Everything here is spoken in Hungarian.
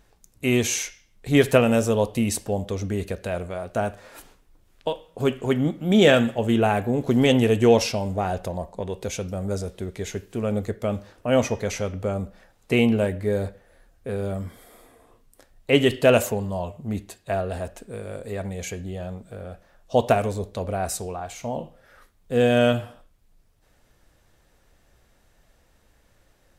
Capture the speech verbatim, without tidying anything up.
és hirtelen ezzel a tíz pontos béketervvel. Tehát, hogy, hogy milyen a világunk, hogy mennyire gyorsan váltanak adott esetben vezetők, és hogy tulajdonképpen nagyon sok esetben tényleg egy-egy telefonnal mit el lehet érni, és egy ilyen határozottabb rászólással.